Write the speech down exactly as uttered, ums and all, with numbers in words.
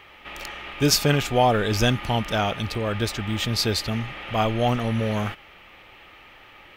This finished water is then pumped out into our distribution system by one or more